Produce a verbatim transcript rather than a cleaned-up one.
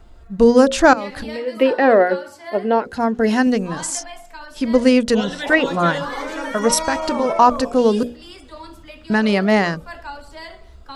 Boulatruelle committed the error of not comprehending this. He believed in the straight line, a respectable optical illusion, many a man.